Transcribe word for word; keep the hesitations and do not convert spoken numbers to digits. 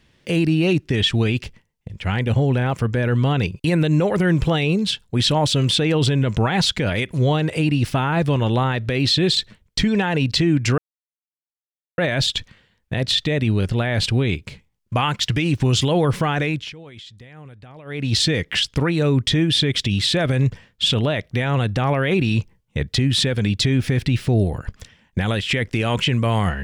eighty-eight this week, and trying to hold out for better money. In the Northern Plains, we saw some sales in Nebraska at one eighty-five on a live basis, two ninety-two dressed. That's steady with last week. Boxed beef was lower Friday. Choice down one dollar eighty-six, three oh two sixty-seven. Select down one dollar eighty at two seventy-two fifty-four. Now let's check the auction barn.